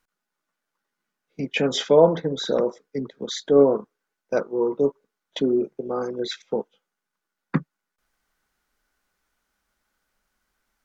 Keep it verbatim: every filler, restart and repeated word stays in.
He transformed himself into a stone that rolled up to the miner's foot.